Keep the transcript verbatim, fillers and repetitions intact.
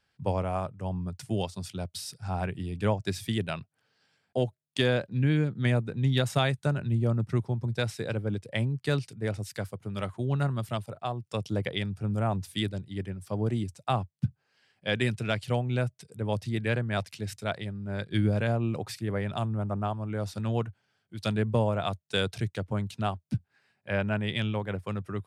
bara de två som släpps här i gratisfeeden. Och eh, nu med nya sajten nyöneproduktion punkt se är det väldigt enkelt. Dels att skaffa prenumerationer, men framför allt att lägga in prenumerantfeeden i din favoritapp. Eh, det är inte det där krånglet det var tidigare med att klistra in U R L och skriva in användarnamn och lösenord. Utan det är bara att eh, trycka på en knapp. Eh, när ni är inloggade på